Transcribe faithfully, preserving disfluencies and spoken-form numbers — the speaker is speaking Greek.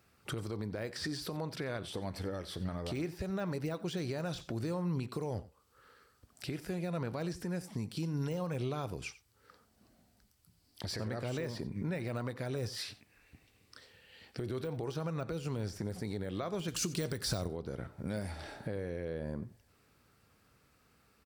Του εβδομήντα έξι στο Μοντρεάλ. Στο Μοντρεάλ, στον Καναδά. Και ήρθε να με διάκουσε για ένα σπουδαίο μικρό. Και ήρθε για να με βάλει στην Εθνική Νέων Ελλάδος. Να, να με καλέσει. Ναι, για να με καλέσει. Διότι τότε μπορούσαμε να παίζουμε στην Εθνική Ελλάδος, εξού και έπαιξα αργότερα. Ναι. Ε,